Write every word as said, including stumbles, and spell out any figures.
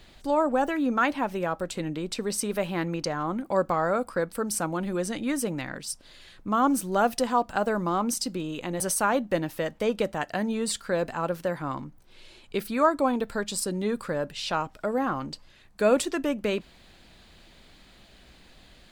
Explore whether you might have the opportunity to receive a hand-me-down or borrow a crib from someone who isn't using theirs. Moms love to help other moms-to-be, and as a side benefit, they get that unused crib out of their home. If you are going to purchase a new crib, shop around. Go to the Big Baby